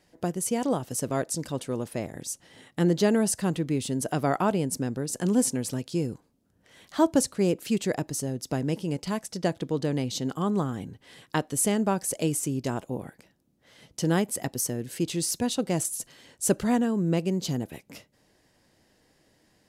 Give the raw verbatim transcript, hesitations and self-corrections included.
by the Seattle Office of Arts and Cultural Affairs and the generous contributions of our audience members and listeners like you. Help us create future episodes by making a tax-deductible donation online at the sandbox a c dot org. Tonight's episode features special guests soprano Megan Chenovic.